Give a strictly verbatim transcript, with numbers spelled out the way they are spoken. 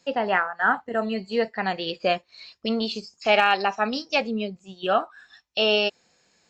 italiana, però mio zio è canadese, quindi ci- c'era la famiglia di mio zio e